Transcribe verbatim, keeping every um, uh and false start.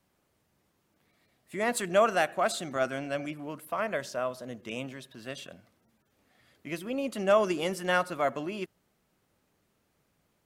If you answered no to that question, brethren, then we would find ourselves in a dangerous position, because we need to know the ins and outs of our belief